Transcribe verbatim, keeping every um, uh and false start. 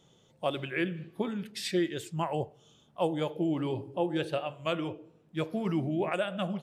طالب العلم كل شيء يسمعه أو يقوله أو يتأمله يقوله على أنه